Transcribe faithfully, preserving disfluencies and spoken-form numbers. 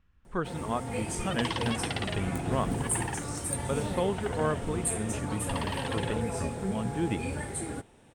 A person ought to be punished simply for being drunk, but a soldier or a policeman should be punished for being drunk on duty.